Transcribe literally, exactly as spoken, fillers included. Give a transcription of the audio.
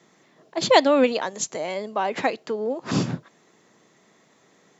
actually I don't really understand but I tried to